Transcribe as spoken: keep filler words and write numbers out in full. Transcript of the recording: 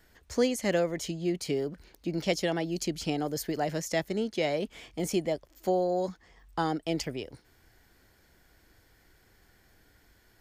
please head over to YouTube. You can catch it on my YouTube channel, The Sweet Life of Stephanie J, and see the full um, interview.